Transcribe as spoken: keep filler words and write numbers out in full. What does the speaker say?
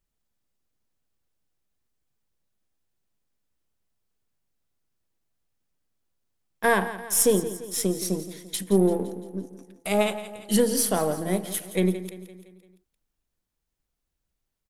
Ah, sim, sim, sim. Tipo, é, Jesus fala, né? Que tipo, ele